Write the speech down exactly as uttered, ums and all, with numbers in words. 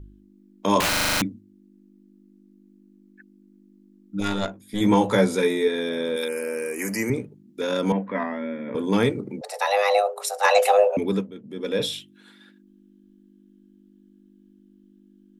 اه لا لا، في موقع زي آه، يوديمي. ده موقع آه، اونلاين بتتعلم عليه، والكورسات عليه كمان موجودة ب- ببلاش.